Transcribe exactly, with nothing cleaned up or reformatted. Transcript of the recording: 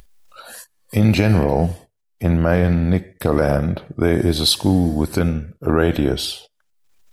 In general, in Myanikaland there is a school within a radius.